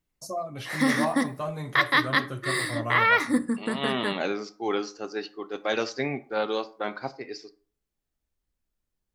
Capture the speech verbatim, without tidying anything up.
Wasser, 'ne Stunde warten und dann den Kaffee, dann wird der Körper von alleine wach. Hm, also, das ist gut, das ist tatsächlich gut, weil das Ding, da du hast beim Kaffee ist es